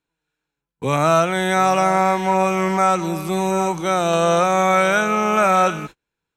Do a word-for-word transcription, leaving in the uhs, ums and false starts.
وهل يعلم المرزوق إلا